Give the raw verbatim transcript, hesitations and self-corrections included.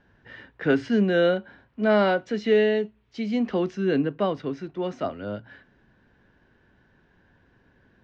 可是呢，那这些基金投资人的报酬是多少呢？